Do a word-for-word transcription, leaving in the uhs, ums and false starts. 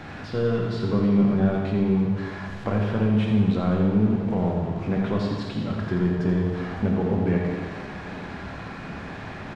Se, se bavíme o nějakým preferenčním zájmu o neklasické aktivity nebo objekt.